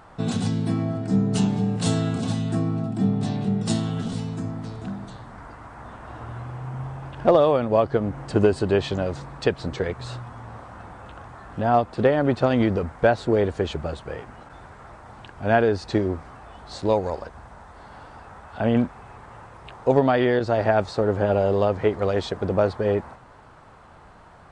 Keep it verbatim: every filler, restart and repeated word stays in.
Hello and welcome to this edition of Tips and Tricks. Now today I'm going to be telling you the best way to fish a buzzbait, and that is to slow roll it. I mean, over my years I have sort of had a love-hate relationship with the buzzbait.